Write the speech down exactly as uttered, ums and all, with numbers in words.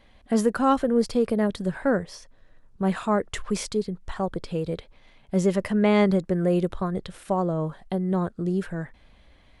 As the coffin was taken out to the hearth, my heart twisted and palpitated, as if a command had been laid upon it to follow and not leave her.